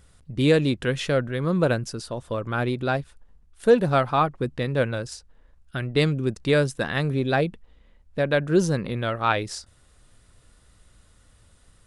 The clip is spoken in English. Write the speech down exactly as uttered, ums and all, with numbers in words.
dearly treasured remembrances of her married life filled her heart with tenderness and dimmed with tears the angry light that had risen in her eyes.